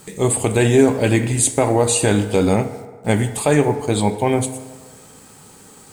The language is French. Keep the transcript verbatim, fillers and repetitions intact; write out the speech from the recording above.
Offre d'ailleurs à l'église paroissiale d'Allin un vitrail représentant l'institut.